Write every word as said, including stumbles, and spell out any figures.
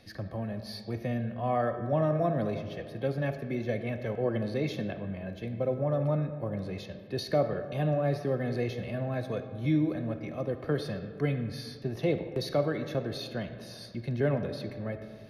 these components within our one-on-one relationships. It doesn't have to be a gigantic organization that we're managing, but a one-on-one organization. Discover, analyze the organization, analyze what you and what the other person brings to the table. Discover each other's strengths. You can journal this, you can write